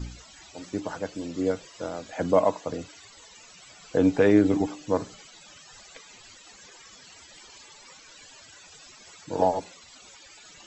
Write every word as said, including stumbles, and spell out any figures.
تنطيط وحاجات من ديت آه، بحبها اكتر يعني. انت ايه ظروفك برضه؟ رعب.